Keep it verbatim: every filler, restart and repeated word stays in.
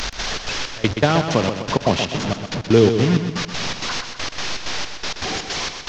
Hy kaam fan in fakânsje nei Leeuwarden.